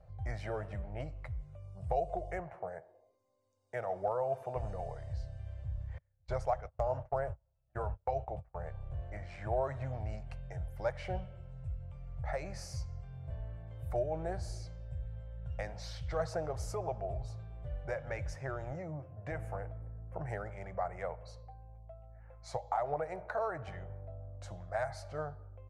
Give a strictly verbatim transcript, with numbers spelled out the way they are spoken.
is your unique vocal imprint in a world full of noise. Just like a thumbprint, your vocal print is your unique inflection, pace, fullness, and stressing of syllables that makes hearing you different from hearing anybody else. So I want to encourage you to master